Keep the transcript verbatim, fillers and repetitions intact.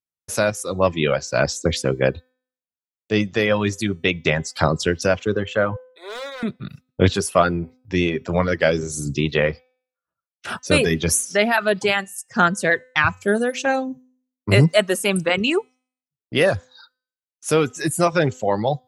S. I love U S S. They're so good. They they always do big dance concerts after their show, mm-hmm. which is fun. The the one of the guys is a D J, so Wait, they just they have a dance concert after their show mm-hmm. at, at the same venue. Yeah, so it's it's nothing formal.